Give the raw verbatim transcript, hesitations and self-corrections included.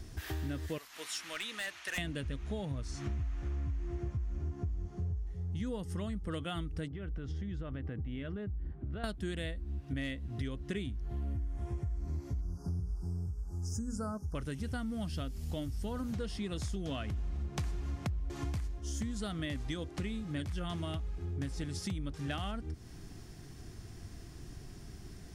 në përputhshmëri me trendet e kohës. Ju ofrojnë program të gjerë të syzave të diellit dhe atyre me dioptri. Syza për të gjitha moshat konform dëshirës suaj. Syza me dioptri me xhama me cilësi më të lartë